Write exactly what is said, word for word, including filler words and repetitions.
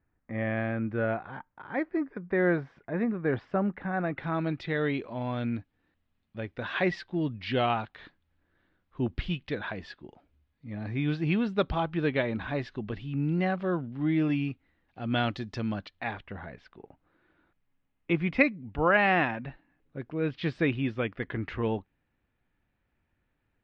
and uh, I, I think that there's I think that there's some kind of commentary on like the high school jock who peaked at high school. You know, he was he was the popular guy in high school, but he never really amounted to much after high school. If you take Brad, like let's just say he's like the control.